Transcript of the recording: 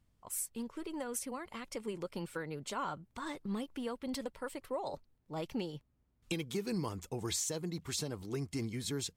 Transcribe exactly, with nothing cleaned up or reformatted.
including those who aren't actively looking for a new job, but might be open to the perfect role, like me. In a given month, over seventy percent of LinkedIn users